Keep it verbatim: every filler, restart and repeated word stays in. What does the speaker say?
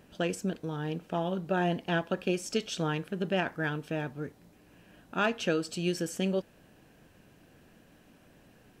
placement line followed by an applique stitch line for the background fabric. I chose to use a single